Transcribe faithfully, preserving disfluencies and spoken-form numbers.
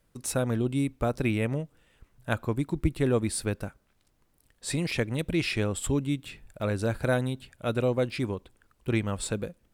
srdcami ľudí patrí jemu ako vykupiteľovi sveta. Syn však neprišiel súdiť, ale zachrániť a darovať život, ktorý má v sebe.